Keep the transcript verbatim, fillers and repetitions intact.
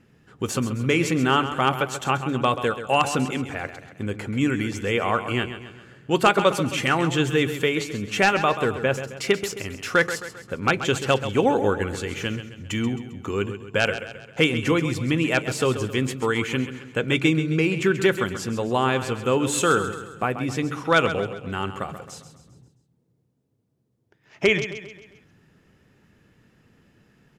with some amazing nonprofits talking about their awesome impact in the communities they are in. We'll talk about some challenges they've faced and chat about their best tips and tricks that might just help your organization do good better. Hey, enjoy these mini episodes of inspiration that make a major difference in the lives of those served by these incredible nonprofits. Hey,